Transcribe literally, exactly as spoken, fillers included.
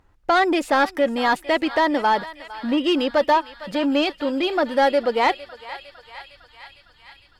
भांडे साफ करने आस्तै बी धन्नवाद। मिगी निं पता जे में तुं'दी मददा दे बगैर